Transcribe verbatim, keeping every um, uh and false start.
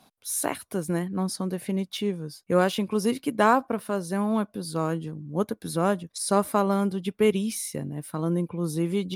certas, né, não são definitivas. Eu acho inclusive que dá para fazer um episódio, um outro episódio, só falando de perícia, né, falando inclusive de